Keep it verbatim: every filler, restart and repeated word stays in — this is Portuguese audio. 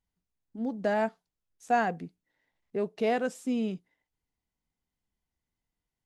mudar, sabe? Eu quero, assim,